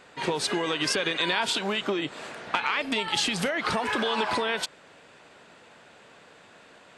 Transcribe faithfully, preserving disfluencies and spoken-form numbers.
Close score, like you said. And, and Ashley Weekly, I, I think she's very comfortable in the clinch.